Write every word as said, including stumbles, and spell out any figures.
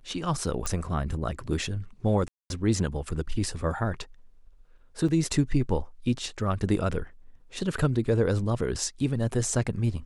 She also was inclined to like Lucian more than was reasonable for the peace of her heart. So these two people, each drawn to the other, should have come together as lovers even at this second meeting.